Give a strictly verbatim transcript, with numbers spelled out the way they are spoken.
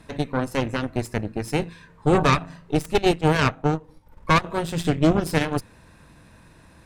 कि कौन सा एग्जाम किस तरीके से होगा। इसके लिए जो है आपको कौन कौन से शेड्यूल्स हैं